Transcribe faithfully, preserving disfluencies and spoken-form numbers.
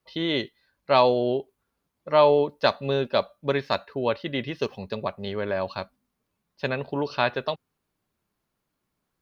ที่เราเราจับมือกับบริษัททัวร์ที่ดีที่สุดของจังหวัดนี้ไว้แล้วครับฉะนั้นคุณลูกค้าจะต้อง